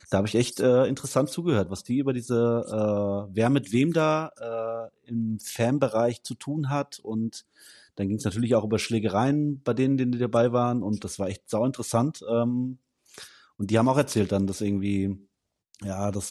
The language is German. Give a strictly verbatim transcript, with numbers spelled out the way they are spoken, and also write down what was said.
Da habe ich echt äh, interessant zugehört, was die über diese, äh, wer mit wem da äh, im Fanbereich zu tun hat. Und dann ging es natürlich auch über Schlägereien bei denen, denen die dabei waren. Und das war echt sau interessant. Ähm, und die haben auch erzählt dann, dass irgendwie, ja, dass